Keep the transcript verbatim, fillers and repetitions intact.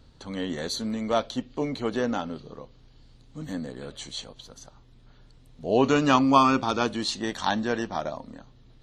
통해 예수님과 기쁜 교제 나누도록 은혜 내려 주시옵소서. 모든 영광을 받아주시기 간절히 바라오며